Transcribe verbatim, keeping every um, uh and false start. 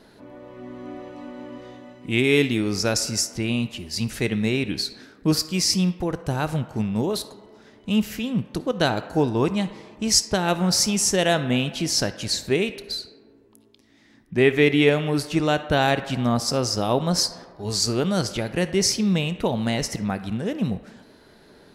Ele e os assistentes, enfermeiros, os que se importavam conosco, enfim, toda a colônia, estavam sinceramente satisfeitos. Deveríamos dilatar de nossas almas hosanas de agradecimento ao mestre magnânimo,